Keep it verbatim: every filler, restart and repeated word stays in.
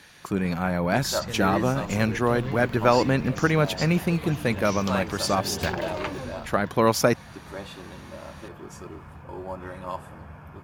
including iOS, Java, Android, web development, and pretty much anything you can think of on the Microsoft stack. Try Pluralsight. Depression and uh, people are sort of all wandering off.